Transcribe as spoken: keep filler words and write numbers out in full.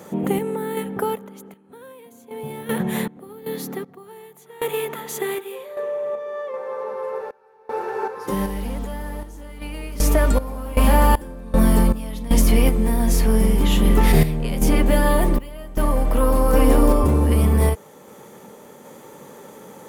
Ты моя гордость, ты моя семья. Буду с тобой от зари до зари. Зари до зари с тобой я. Мою нежность видно свыше. Я тебя от бед укрою.